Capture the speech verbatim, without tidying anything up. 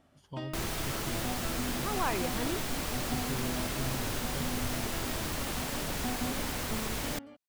How are you, honey?